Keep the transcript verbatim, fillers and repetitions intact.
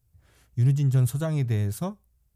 윤우진 전 서장에 대해서